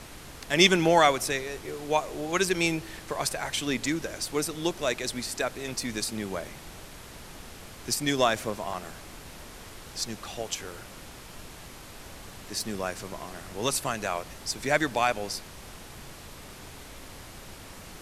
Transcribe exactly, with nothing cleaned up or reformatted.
And even more, I would say, what, what does it mean for us to actually do this? What does it look like as we step into this new way? This new life of honor, this new culture, this new life of honor. Well, let's find out. So if you have your Bibles,